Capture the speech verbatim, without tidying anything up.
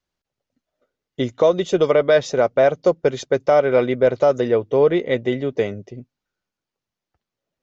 Il codice dovrebbe essere aperto per rispettare la libertà degli autori e degli utenti.